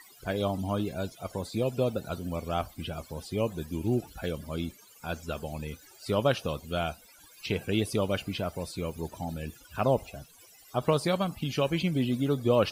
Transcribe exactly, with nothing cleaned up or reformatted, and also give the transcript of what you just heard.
پیام‌هایی از افراسیاب داد، بعد از اون ور رفت پیش افراسیاب به دروغ پیام‌هایی از زبان سیاوش داد و چهره سیاوش پیش افراسیاب رو کامل خراب کرد. افراسیاب هم پیشاپیش این ویژگی رو داشت